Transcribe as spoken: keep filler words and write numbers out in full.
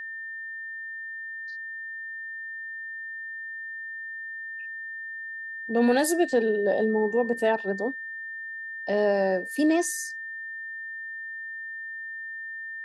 بمناسبة ال- الموضوع بتاع الرضا، آه في ناس